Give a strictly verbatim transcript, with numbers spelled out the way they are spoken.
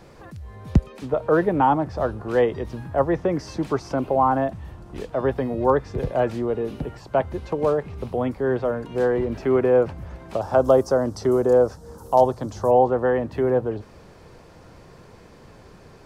The ergonomics are great. It's everything's super simple on it. Everything works as you would expect it to work. The blinkers are very intuitive. The headlights are intuitive. All the controls are very intuitive. There's